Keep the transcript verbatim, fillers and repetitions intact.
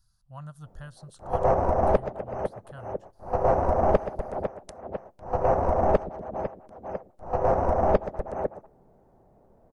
One of the peasants got up and came towards the carriage.